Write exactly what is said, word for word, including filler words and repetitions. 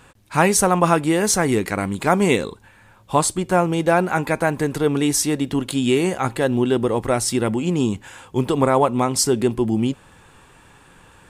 Hai, salam bahagia, saya Karami Kamil. Hospital Medan Angkatan Tentera Malaysia di Turkiye akan mula beroperasi Rabu ini untuk merawat mangsa gempa bumi.